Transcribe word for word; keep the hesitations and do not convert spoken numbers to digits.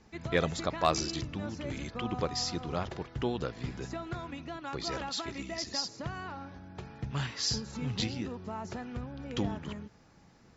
Éramos capazes de tudo e tudo parecia durar por toda a vida, pois éramos felizes. Mas um dia, tudo,